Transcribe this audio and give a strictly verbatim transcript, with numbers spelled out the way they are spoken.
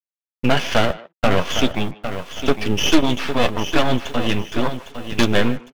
Massa, alors second, sauf une seconde fois au quarante-troisième tour, de même,